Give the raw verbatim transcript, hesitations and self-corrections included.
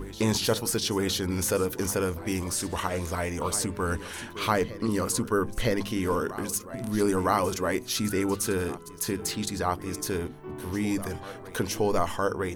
in stressful situations instead of instead of being super high anxiety or super high, you know, super panicky or really aroused, right? She's able to to teach these athletes to breathe and control that heart rate